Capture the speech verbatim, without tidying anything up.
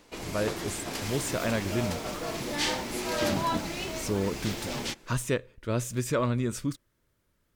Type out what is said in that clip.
Weil es muss ja einer gewinnen. So, du hast ja, du hast, bist ja auch noch nie ins Fußball